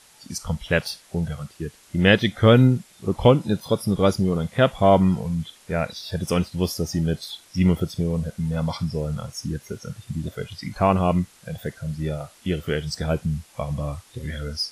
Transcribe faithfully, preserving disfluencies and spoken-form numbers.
die ist komplett ungarantiert. Die Magic können oder konnten jetzt trotzdem nur dreißig Millionen an Cap haben und ja, ich hätte jetzt auch nicht gewusst, dass sie mit siebenundvierzig Millionen hätten mehr machen sollen, als sie jetzt letztendlich in dieser Free Agency getan haben. Im Endeffekt haben sie ja ihre Free Agents gehalten, Bamba, Gary Harris